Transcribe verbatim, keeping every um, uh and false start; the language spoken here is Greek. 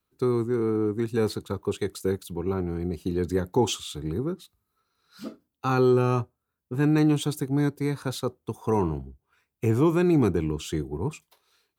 Το δύο χιλιάδες εξακόσια εξήντα έξι Τσιμπολάνιο είναι χίλιες διακόσιες σελίδες, αλλά δεν ένιωσα στιγμή ότι έχασα το χρόνο μου. Εδώ δεν είμαι εντελώς σίγουρος,